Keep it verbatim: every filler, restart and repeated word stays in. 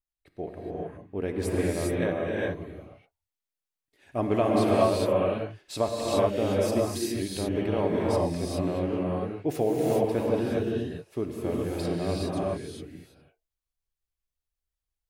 på dem och registrerar. Ambulansförare, svartklädda, slipsbyggda begravningsentreprenörer och folk från tvätteriet fullföljer sina arbetsuppgifter.